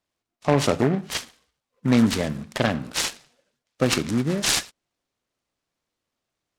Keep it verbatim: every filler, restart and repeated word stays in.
Els adults mengen crancs, pagellides